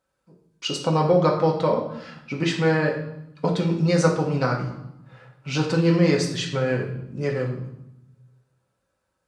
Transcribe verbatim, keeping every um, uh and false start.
przez Pana Boga po to, żebyśmy o tym nie zapominali. Że to nie my jesteśmy, nie wiem,